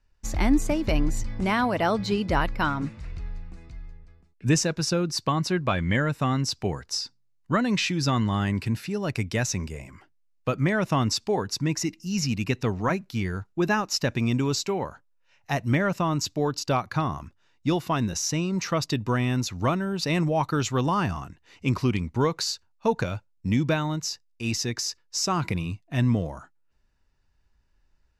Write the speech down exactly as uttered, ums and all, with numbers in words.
and savings now at L G dot com. This episode sponsored by Marathon Sports. Running shoes online can feel like a guessing game, but Marathon Sports makes it easy to get the right gear without stepping into a store. At marathon sports dot com, you'll find the same trusted brands runners and walkers rely on, including Brooks, Hoka, New Balance, Asics, Saucony, and more.